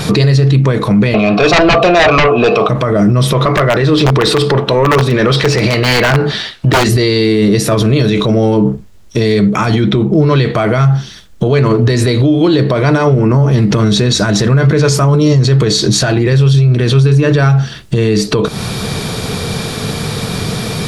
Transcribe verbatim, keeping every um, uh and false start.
tiene ese tipo de convenio. Entonces, al no tenerlo, le toca pagar, nos toca pagar esos impuestos por todos los dineros que se generan desde Estados Unidos. Y como eh, a YouTube uno le paga, o bueno, desde Google le pagan a uno, entonces al ser una empresa estadounidense, pues salir esos ingresos desde allá es toca.